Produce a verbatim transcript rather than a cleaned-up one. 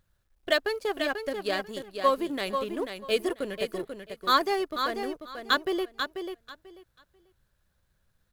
ప్రపంచవ్యాప్త వ్యాధి Covid nineteen ను ఎదుర్కొనుటకు ఆదాయపు పన్ను అప్పెల్లేట్